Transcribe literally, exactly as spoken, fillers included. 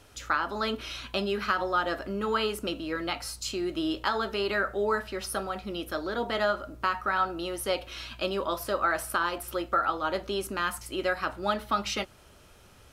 traveling and you have a lot of noise, maybe you're next to the elevator, or if you're someone who needs a little bit of background music and you also are a side sleeper, a lot of these masks either have one function